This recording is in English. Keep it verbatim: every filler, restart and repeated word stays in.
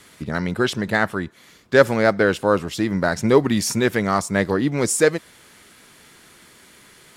I mean, Christian McCaffrey definitely up there as far as receiving backs. Nobody's sniffing Austin Ekeler, even with seven